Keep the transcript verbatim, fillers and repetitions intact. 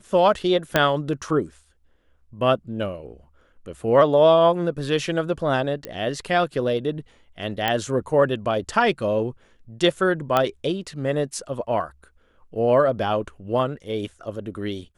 thought he had found the truth. But no. Before long, the position of the planet, as calculated and as recorded by Tycho, differed by eight minutes of arc, or about one-eighth of a degree.